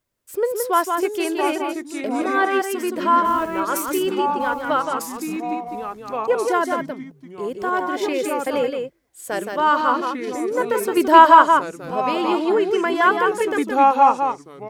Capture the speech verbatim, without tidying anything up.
अस्मिन् स्वास्थ्यकेन्द्रे M R ऐ सुविधा नास्तीति ज्ञात्वा आश्चर्यं जातम्। एतादृशे स्थले सर्वाः उन्नतसुविधाः भवेयुः इति मया कल्पितम्।